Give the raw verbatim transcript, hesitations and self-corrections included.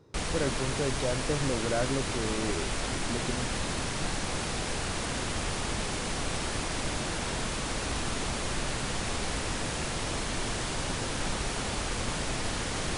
Pero el punto de que antes lograr lo que, lo que